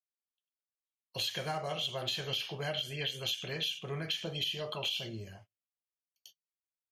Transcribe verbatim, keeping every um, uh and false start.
Els cadàvers van ser descoberts dies després per una expedició que els seguia.